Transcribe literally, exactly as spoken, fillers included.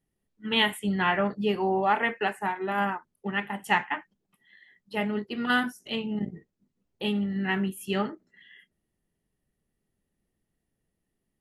me asignaron, llegó a reemplazarla una cachaca. Ya en últimas, en, en la misión,